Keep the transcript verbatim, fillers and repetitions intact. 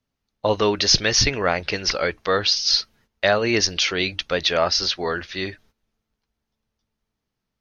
Although dismissing Rankin's outbursts, Ellie is intrigued by Joss's worldview.